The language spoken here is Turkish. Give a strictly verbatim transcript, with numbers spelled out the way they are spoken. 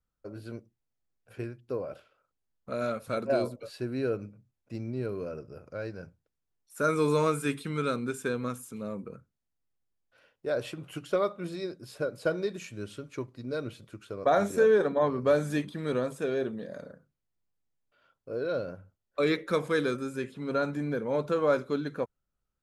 Bizim Ferit de var. Ha, Ferdi Ya Özben. seviyor, dinliyor bu arada. Aynen. Sen o zaman Zeki Müren de sevmezsin abi. Ya şimdi Türk sanat müziği sen, sen ne düşünüyorsun? Çok dinler misin Türk sanat Ben müziği severim abi. hakkında? Ben Zeki Müren severim yani. Öyle mi? Ayık kafayla da Zeki Müren dinlerim. Ama tabii alkollü kafa.